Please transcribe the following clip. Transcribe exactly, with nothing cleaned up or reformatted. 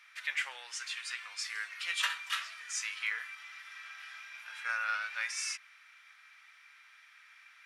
controls the two signals here in the kitchen. As you can see here, I've got a nice